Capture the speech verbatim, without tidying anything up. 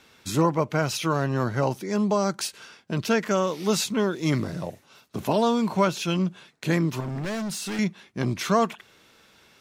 Zorba Pastor on Your Health inbox and take a listener email. The following question came from Nancy in Trout.